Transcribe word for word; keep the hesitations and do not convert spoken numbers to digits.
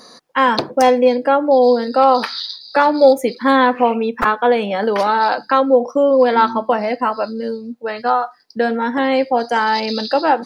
อะ แวนเรียน เก้า โมง งั้นก็ เก้า โมง สิบห้า พอมีพัก อะไรอย่างเงี้ย หรือว่า เก้า โมงครึ่ง เวลาเขาปล่อยให้พักแป๊บหนึ่ง แวนก็เดินมาให้ พอใจ มันก็แบบ